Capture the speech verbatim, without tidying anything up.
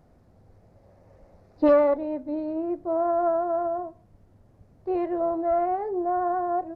Keribibo tirumenar